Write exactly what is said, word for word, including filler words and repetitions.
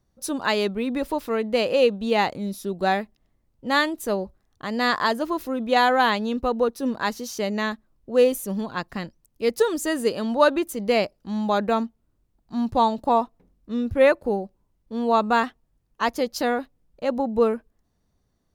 tum ayɛ biribi foforo dɛ ebia nsuguar, nantew anaa adze foforo biara a nyimpa botum ahyehyɛ na woesi ho akan. Yetum nso dze mboa bi te dɛ mbɔdɔm, mpɔnkɔ, mprako, nwɔba, akyekyer, ebubur,